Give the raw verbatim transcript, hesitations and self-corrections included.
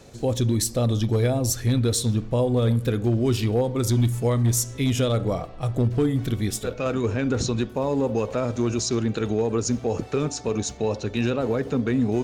Transporte do Estado de Goiás, Henderson de Paula, entregou hoje obras e uniformes em Jaraguá. Acompanhe a entrevista. Secretário Henderson de Paula, boa tarde. Hoje o senhor entregou obras importantes para o esporte aqui em Jaraguá e também em outros